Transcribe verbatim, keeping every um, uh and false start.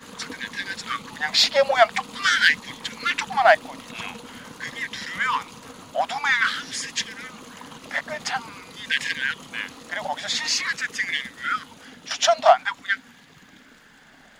상태에서는 그냥 시계 모양 조그만 아이콘, 정말 조그만 아이콘이고 그걸 누르면 어둠의 하우스처럼 댓글창이 나타나요. 네. 그리고 거기서 실시간 채팅을 하는 거예요. 추천도 안 되고 그냥